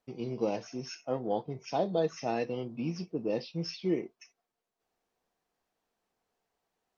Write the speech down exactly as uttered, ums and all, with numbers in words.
in glasses are walking side by side on a busy pedestrian street.